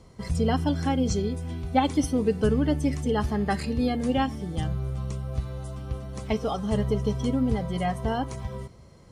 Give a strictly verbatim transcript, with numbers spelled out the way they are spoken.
الاختلاف الخارجي يعكس بالضرورة اختلافاً داخلياً وراثياً، حيث أظهرت الكثير من الدراسات